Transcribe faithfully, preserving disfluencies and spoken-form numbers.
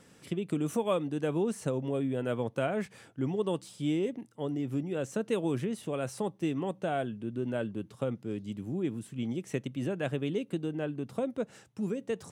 écrivait que le forum de Davos a au moins eu un avantage. Le monde entier en est venu à s'interroger sur la santé mentale de Donald Trump, dites-vous, et vous soulignez que cet épisode a révélé que Donald Trump pouvait être